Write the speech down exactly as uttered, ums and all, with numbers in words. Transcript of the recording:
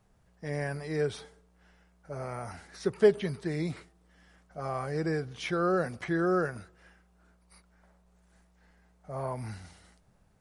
and is uh, sufficiency. Uh, it is sure and pure and um,